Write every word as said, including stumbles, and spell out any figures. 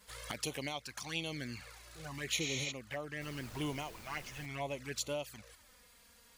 I took them out to clean them and, you know, make sure they had no dirt in them, and blew them out with nitrogen and all that good stuff. And